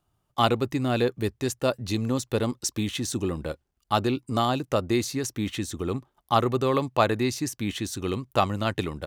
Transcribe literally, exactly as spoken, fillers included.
അറുപത്തിനാല് വ്യത്യസ്ത ജിംനോസ്പെറം സ്പീഷീസുകളുണ്ട്, അതിൽ നാല് തദ്ദേശീയ സ്പീഷീസുകളും അറുപതോളം പരദേശി സ്പീഷീസുകളും തമിഴ്നാട്ടിലുണ്ട്.